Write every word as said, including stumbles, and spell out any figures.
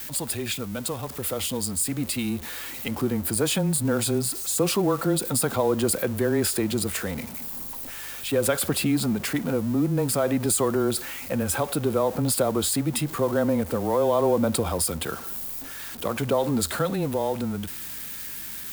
consultation of mental health professionals in C B T, including physicians, nurses, social workers, and psychologists at various stages of training. She has expertise in the treatment of mood and anxiety disorders and has helped to develop and establish C B T programming at the Royal Ottawa Mental Health Centre. Doctor Dalton is currently involved in the